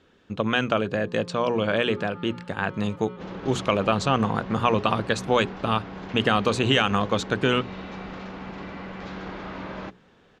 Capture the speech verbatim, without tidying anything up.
On mentaliteetti, että se on ollut jo elitellä pitkään, että niin kuin uskalletaan sanoa, että me halutaan oikeasti voittaa, mikä on tosi hienoa, koska kyllä